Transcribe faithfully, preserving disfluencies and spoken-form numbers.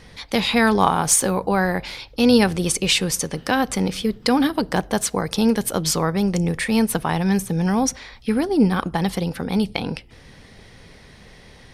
the hair loss or, or any of these issues to the gut. And if you don't have a gut that's working, that's absorbing the nutrients, the vitamins, the minerals, you're really not benefiting from anything.